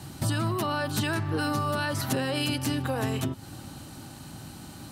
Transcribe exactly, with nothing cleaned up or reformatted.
To watch your blue eyes fade to gray.